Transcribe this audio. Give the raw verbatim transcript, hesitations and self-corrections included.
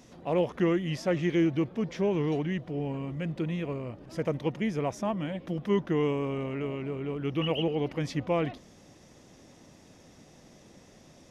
Alors qu'il s'agirait de peu de choses aujourd'hui pour maintenir cette entreprise, la S A M, hein, pour peu que le, le, le donneur d'ordre principal